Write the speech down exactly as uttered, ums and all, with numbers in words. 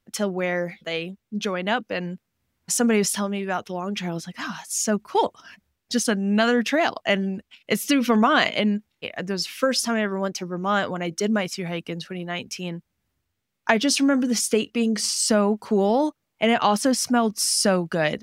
to where they join up. And somebody was telling me about the long trail. I was like, oh, it's so cool. Just another trail. And it's through Vermont. And it was the first time I ever went to Vermont when I did my thru hike in twenty nineteen. I just remember the state being so cool. And it also smelled so good.